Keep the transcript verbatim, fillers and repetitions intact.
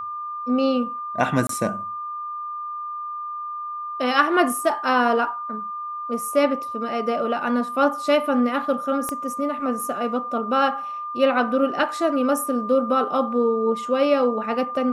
مين؟ احمد السقا. آه، احمد السقا لا، مش ثابت في ادائه. لا انا فات- شايفه ان اخر خمس ست سنين احمد السقا يبطل بقى يلعب دور الاكشن، يمثل دور بقى الاب وشويه وحاجات تانية.